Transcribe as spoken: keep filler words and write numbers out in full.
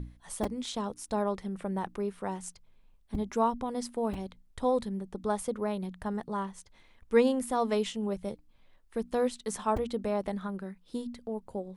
A sudden shout startled him from that brief rest, and a drop on his forehead told him that the blessed rain had come at last, bringing salvation with it, for thirst is harder to bear than hunger, heat, or cold.